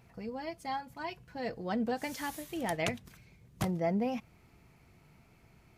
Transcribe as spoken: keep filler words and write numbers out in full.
Exactly what it sounds like. Put one book on top of the other, and then they